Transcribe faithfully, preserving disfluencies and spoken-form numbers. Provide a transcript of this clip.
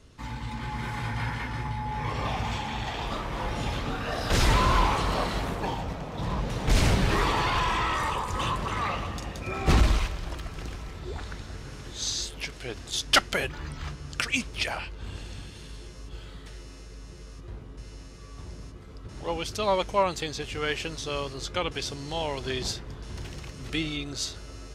Stupid, stupid creature! Well, we still have a quarantine situation, so there's got to be some more of these beings